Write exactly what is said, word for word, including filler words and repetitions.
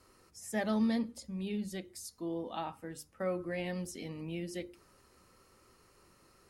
Settlement Music School offers programs in music.